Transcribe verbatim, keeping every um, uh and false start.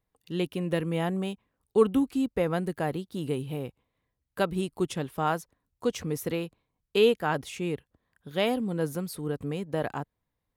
لیکن درمیان میں اردو کی پیوند کاری کی گئی ہے کبھی کچھ الفاظ، کچھ مصرعے، ایک آدھ شعر غیر منظم صورت میں در آتے